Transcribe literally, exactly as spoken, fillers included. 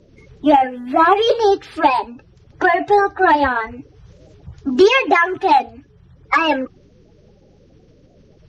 Your very neat friend, Purple Crayon. Dear Duncan, I am